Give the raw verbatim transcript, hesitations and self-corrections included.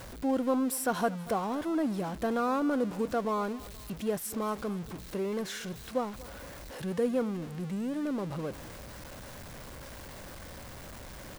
पूर्वं सः दारुणयातनाम् अनुभूतवान् इति अस्माकं पुत्रेण श्रुत्वा हृदयं विदीर्णमभवत्।